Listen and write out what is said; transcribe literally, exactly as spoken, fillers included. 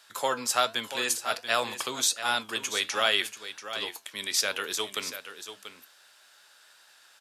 Cordons have been placed at Elm Close and Ridgeway Drive. The local community centre is open.